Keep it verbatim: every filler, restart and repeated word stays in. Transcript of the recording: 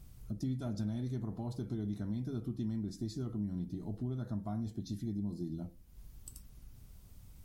Attività generiche proposte periodicamente da tutti i membri stessi della community, oppure da campagne specifiche di Mozilla.